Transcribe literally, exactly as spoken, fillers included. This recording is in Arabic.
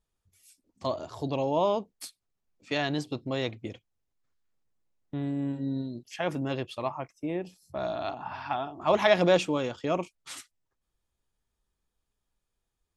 ط- خضروات فيها نسبة مية كبيرة. مم، مش حاجة في دماغي بصراحة كتير، فهقول حاجة غبية شوية: خيار.